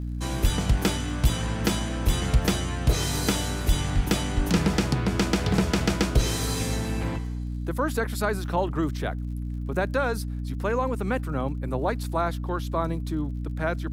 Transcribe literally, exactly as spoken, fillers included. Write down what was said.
The first exercise is called Groove Check. What that does is you play along with the metronome and the lights flash corresponding to the pads you're